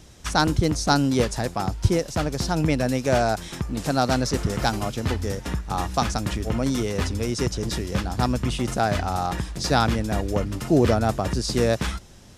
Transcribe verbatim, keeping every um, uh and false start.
三天三夜才把贴上那个上面的那个你看到的那些铁杠哦，全部给啊放上去。我们也请了一些潜水员啊，他们必须在啊下面呢稳固的呢把这些